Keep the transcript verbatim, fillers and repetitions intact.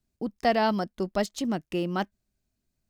ಉತ್ತರ ಮತ್ತು ಪಶ್ಚಿಮಕ್ಕೆ ಮತ್